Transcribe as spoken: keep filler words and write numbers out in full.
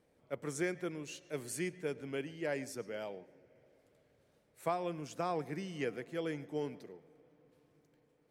Apresenta-nos a visita de Maria a Isabel. Fala-nos da alegria daquele encontro.